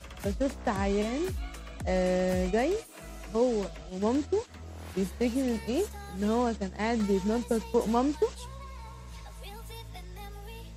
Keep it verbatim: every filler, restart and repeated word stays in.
فشفت عيان آه جاي هو ومامته بيشتكي من ايه؟ ان هو كان قاعد بيتنطط فوق مامته